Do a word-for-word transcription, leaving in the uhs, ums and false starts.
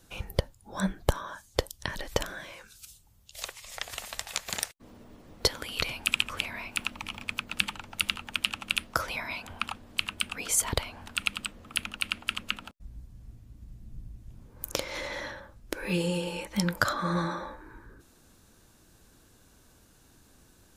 one thought at a time. Deleting, clearing, clearing, resetting. Breathe and calm.